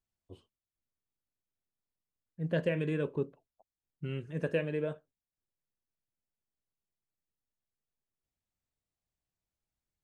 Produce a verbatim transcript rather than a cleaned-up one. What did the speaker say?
انت هتعمل ايه لو كنت؟ مم. انت هتعمل ايه بقى؟